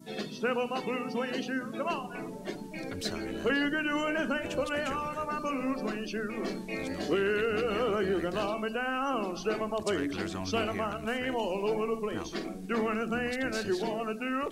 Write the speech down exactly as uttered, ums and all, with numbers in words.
Step on my blue suede shoe, come on now. I'm sorry, Lad. Well, you can do anything but lay on my blue suede shoe. Well, you can knock me down, step on my face, sign my name all over the place. No. Do anything that you want to do.